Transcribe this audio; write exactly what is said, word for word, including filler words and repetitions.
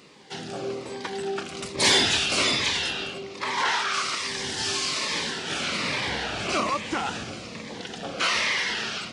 あった。